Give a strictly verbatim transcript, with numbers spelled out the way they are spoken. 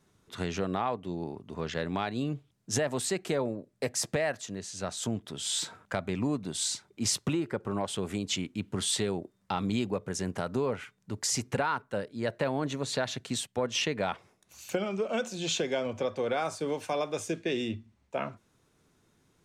regional do, do Rogério Marinho. Zé, você que é um expert nesses assuntos cabeludos, explica para o nosso ouvinte e para o seu amigo apresentador do que se trata e até onde você acha que isso pode chegar. Fernando, antes de chegar no tratoraço, eu vou falar da C P I, tá?